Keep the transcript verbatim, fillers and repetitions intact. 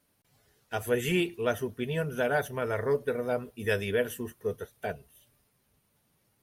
Afegí les opinions d'Erasme de Rotterdam i de diversos protestants.